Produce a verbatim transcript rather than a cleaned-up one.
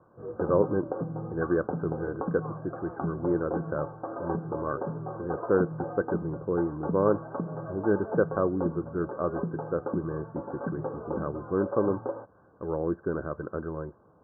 development. In every episode, we're going to discuss a situation where we and others have missed the mark. We're going to start as a prospective employee and move on. And we're going to discuss how we've observed others successfully manage these situations and how we've learned from them. And we're always going to have an underlying